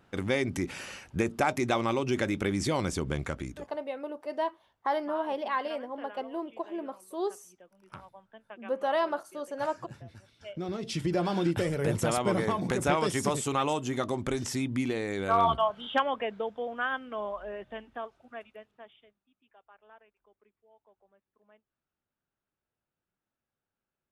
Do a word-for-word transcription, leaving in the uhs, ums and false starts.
interventi dettati da una logica di previsione, se ho ben capito. كانوا بيعملوا كده، هل ان هو هيليق علينا؟ هم كان لهم كحل مخصوص بطريقه مخصوصه، انما no, noi ci fidavamo di te, pensavamo che, che pensavamo potessi... ci fosse una logica comprensibile. No, no, diciamo che dopo un anno eh, senza alcuna evidenza scientifica parlare di coprifuoco come strumento